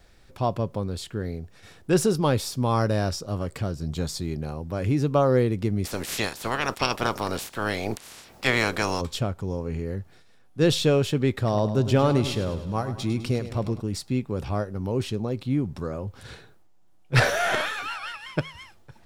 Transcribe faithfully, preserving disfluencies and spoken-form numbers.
pop up on the screen. This is my smart ass of a cousin, just so you know, but he's about ready to give me some shit. So we're going to pop it up on the screen. Give you a good little chuckle over here. This show should be called The Johnny Show. Mark G can't publicly speak with heart and emotion like you, bro.